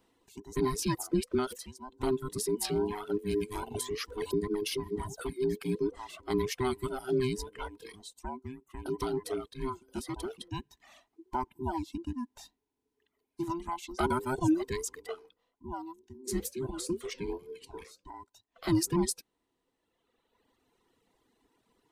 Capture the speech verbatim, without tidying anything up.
Wenn er es jetzt nicht macht, dann wird es in zehn Jahren weniger russisch-sprechende Menschen in der Ukraine geben, eine stärkere Armee, so glaubt er. Und dann tat er, was er tat. Aber warum hat er es getan? Selbst die Russen verstehen ihn nicht mehr. Eines dem ist...